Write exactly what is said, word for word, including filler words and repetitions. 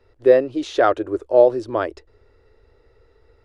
Then he shouted with all his might,